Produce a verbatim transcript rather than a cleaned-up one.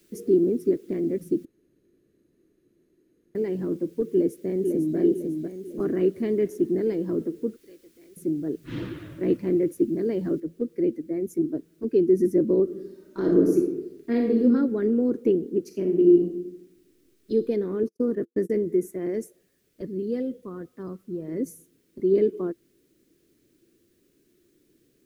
S T means left-handed sequence. I have to put less than symbol. For right-handed signal, I have to put greater than symbol. Right-handed signal, I have to put greater than symbol. Okay, this is about R O C. And you have one more thing which can be, you can also represent this as a real part of S, real part